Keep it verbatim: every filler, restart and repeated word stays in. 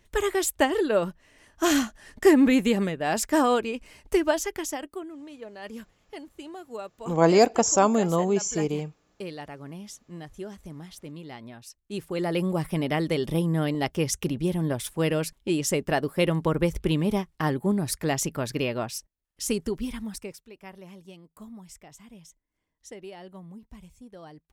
para gastarlo. ¡Ah! ¡Qué envidia me das, Каори! Te vas a casar con un millonario. Encima guapo. Валерка самые новые серии. El aragonés nació hace más de mil años y fue la lengua general del reino en la que escribieron los fueros y se tradujeron por vez primera algunos clásicos griegos. Si tuviéramos que explicarle a alguien cómo es Casares, sería algo muy parecido al